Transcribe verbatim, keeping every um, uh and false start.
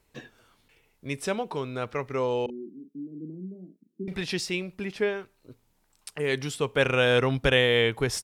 Iniziamo con proprio una domanda semplice semplice, eh, giusto per rompere questo